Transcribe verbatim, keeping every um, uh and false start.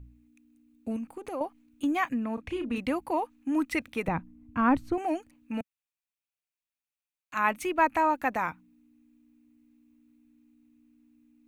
ᱩᱱᱠᱩ ᱫᱚ ᱤᱧᱟᱹᱜ ᱱᱚᱛᱷᱤ ᱵᱤᱰᱟᱹᱣ ᱠᱚ ᱢᱩᱪᱟᱹᱫ ᱠᱮᱫᱟ ᱟᱨ ᱥᱩᱢᱩᱝ ᱟᱨᱡᱤ ᱵᱟᱛᱟᱣ ᱟᱠᱟᱫᱟ ᱾